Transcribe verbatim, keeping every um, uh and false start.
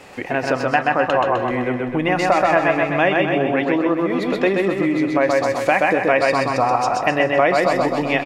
and it's a macro type review. We now start having maybe more regular reviews, but these reviews are based on fact, they're based on data, and they're based on looking at